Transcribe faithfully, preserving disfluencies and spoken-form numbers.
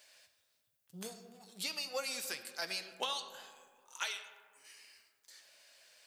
Jimmy, what do you think? I mean, well, I